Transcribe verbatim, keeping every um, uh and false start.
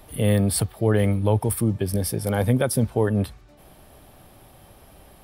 in supporting local food businesses, and I think that's important